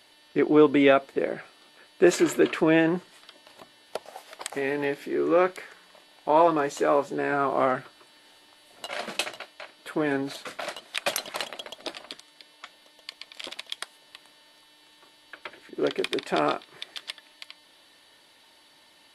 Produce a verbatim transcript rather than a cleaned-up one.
it will be up there. This is the twin, and if you look, all of my cells now are twins. If you look at the top,